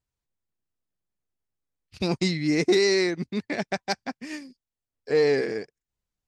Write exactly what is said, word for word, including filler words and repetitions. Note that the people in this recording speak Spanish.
Muy bien. Eh,